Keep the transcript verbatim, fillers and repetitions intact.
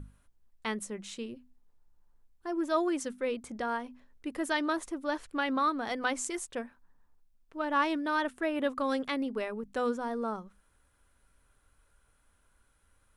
answered she. I was always afraid to die, because I must have left my mamma and my sister. But I am not afraid of going anywhere with those I love.